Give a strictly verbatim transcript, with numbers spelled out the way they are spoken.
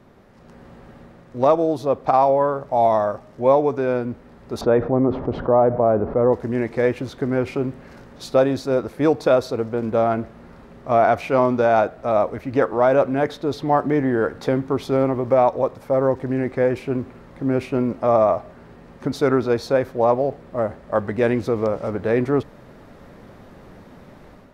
Levels of power are well within the safe limits prescribed by the Federal Communications Commission. Studies, that, the field tests that have been done uh, have shown that uh, if you get right up next to a smart meter, you're at ten percent of about what the Federal Communication Commission uh, considers a safe level, or, or beginnings of a, of a dangerous.